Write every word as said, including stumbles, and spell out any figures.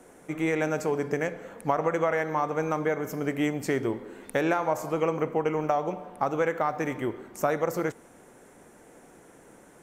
എന്ന ചോദ്യത്തിന് മറുപടി പറയാൻ മാധവൻ നമ്പ്യാർ വിസമ്മതിക്കുകയും ചെയ്തു. എല്ലാ വസ്തുതകളും റിപ്പോർട്ടിൽ ഉണ്ടാകും, അതുവരെ കാത്തിരിക്കൂ. സൈബർ സുരക്ഷ